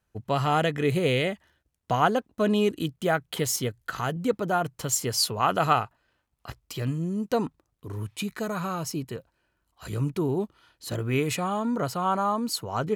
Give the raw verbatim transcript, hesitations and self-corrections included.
उपाहारगृहे पालक् पनीर् इत्याख्यस्य खाद्यपदार्थस्य स्वादः अत्यन्तं रुचिकरः आसीत्, अयं तु सर्वेषां रसानां स्वादिष्टः